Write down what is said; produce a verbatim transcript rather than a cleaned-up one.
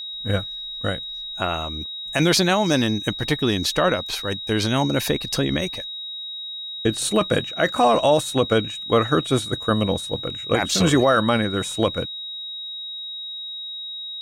Yeah, right. Um, and there's an element, in particularly in startups, right? There's an element of fake it till you make it. It's slippage. I call it all slippage. What hurts is the criminal slippage. Like, as soon as you wire money, there's slippage.